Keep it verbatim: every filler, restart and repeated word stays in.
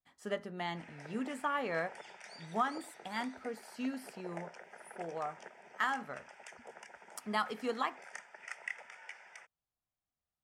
so that the man you desire wants and pursues you forever. Now, if you'd like